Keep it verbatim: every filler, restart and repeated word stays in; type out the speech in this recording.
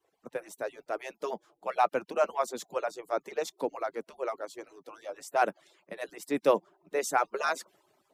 de este ayuntamiento con la apertura de nuevas escuelas infantiles como la que tuve la ocasión el otro día de estar en el distrito de San Blas.